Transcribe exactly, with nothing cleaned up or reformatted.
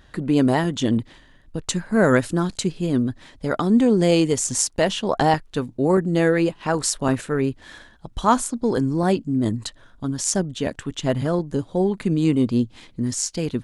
could be imagined, but to her, if not to him, there underlay this special act of ordinary housewifery, a possible enlightenment on a subject which had held the whole community in a state of